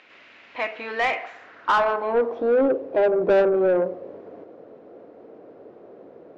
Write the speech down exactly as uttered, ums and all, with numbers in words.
Papulex, Arnel T, and Borneo.